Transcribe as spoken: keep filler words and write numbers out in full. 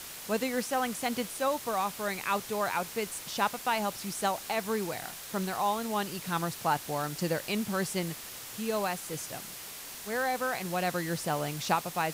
Whether you're selling scented soap or offering outdoor outfits, Shopify helps you sell everywhere, from their all-in-one e-commerce platform to their in-person P O S system. Wherever and whatever you're selling, Shopify's